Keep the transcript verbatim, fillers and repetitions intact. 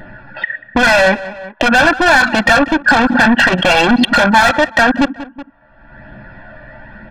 Ray, developer of the Donkey Kong Country games, provided Donkey